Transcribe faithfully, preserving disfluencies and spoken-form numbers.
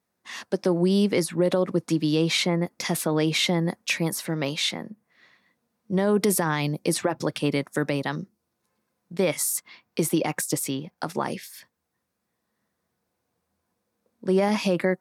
But the weave is riddled with deviation, tessellation, transformation. No design is replicated verbatim. This is the ecstasy of life. Leah Hager